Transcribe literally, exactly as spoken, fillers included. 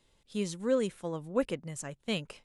He's really full of wickedness, I think.